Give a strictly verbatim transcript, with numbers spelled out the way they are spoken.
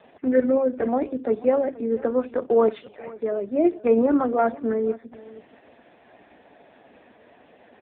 Вернулась домой и поела из-за того, что очень хотела есть, я не могла остановиться.